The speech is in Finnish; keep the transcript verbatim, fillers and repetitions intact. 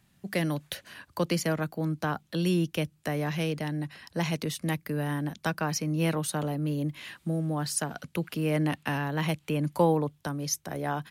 lukenut kotiseurakuntaliikettä ja heidän lähetysnäkyään takaisin Jerusalemiin, muun muassa tukien ää, lähettien kouluttamista ja